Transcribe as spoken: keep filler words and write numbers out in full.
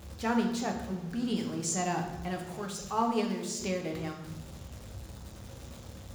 Johnny Chuck obediently sat up, and of course all the others stared at him.